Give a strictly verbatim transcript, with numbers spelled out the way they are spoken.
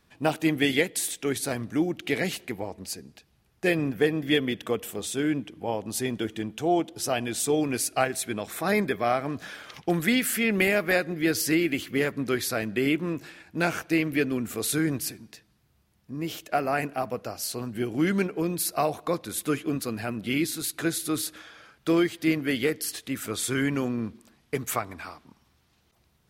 nachdem wir jetzt durch sein Blut gerecht geworden sind. Denn wenn wir mit Gott versöhnt worden sind durch den Tod seines Sohnes, als wir noch Feinde waren, um wie viel mehr werden wir selig werden durch sein Leben, nachdem wir nun versöhnt sind. Nicht allein aber das, sondern wir rühmen uns auch Gottes durch unseren Herrn Jesus Christus, durch den wir jetzt die Versöhnung empfangen haben.